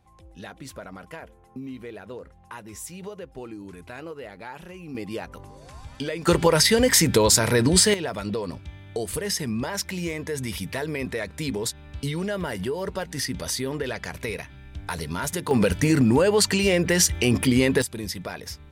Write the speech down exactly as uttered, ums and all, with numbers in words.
lápiz para marcar, nivelador, adhesivo de poliuretano de agarre inmediato. La incorporación exitosa reduce el abandono, ofrece más clientes digitalmente activos y una mayor participación de la cartera, además de convertir nuevos clientes en clientes principales.